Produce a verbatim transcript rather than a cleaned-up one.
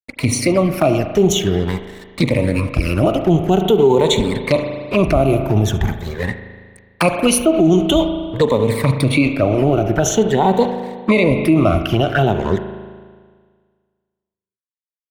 che se non fai attenzione ti prendono in pieno, ma dopo un quarto d'ora circa impari a come sopravvivere. A questo punto, dopo aver fatto circa un'ora di passeggiata, mi rimetto in macchina alla volta.